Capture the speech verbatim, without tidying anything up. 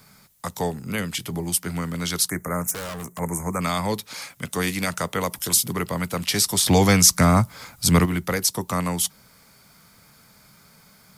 ako, neviem, či to bol úspech mojej manažerskej práce alebo zhoda náhod, ako jediná kapela, pokiaľ si dobre pamätám, československá, sme robili pred Skokanou